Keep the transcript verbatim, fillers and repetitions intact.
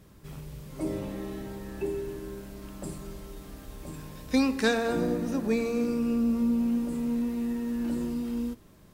Think of the wind